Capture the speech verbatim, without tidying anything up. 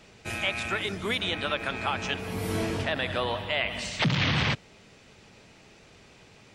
Extra ingredient of the concoction, Chemical X.